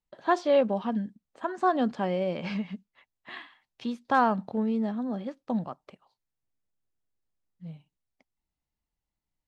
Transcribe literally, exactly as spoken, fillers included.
사실 뭐 한 삼사 년 차에 비슷한 고민을 한 번 했었던 것 같아요. 네.